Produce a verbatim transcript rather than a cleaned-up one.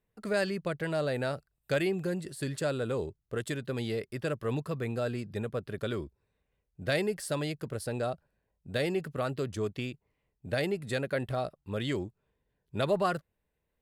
అర్క్ valley పట్టణాలైన Karimganj, సిల్చార్లలో ప్రచురితమయ్యే ఇతర ప్రముఖ బెంగాలీ దినపత్రికలు దైనిక్ సమయిక్ ప్రసంగ, దైనిక్ ప్రాంతోజ్యోతి, దైనిక్ జనకంఠ మరియు నబబార్త.